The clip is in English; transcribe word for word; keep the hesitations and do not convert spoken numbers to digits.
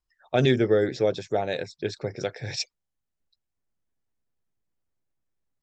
I knew the route, so I just ran it as, as quick as I could.